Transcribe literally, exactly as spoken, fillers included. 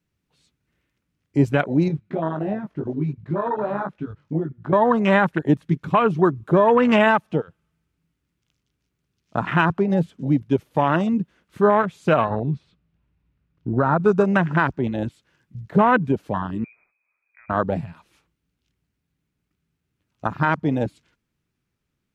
is that we've gone after, we go after, we're going after. It's because we're going after a happiness we've defined for ourselves rather than the happiness God defined on our behalf. A happiness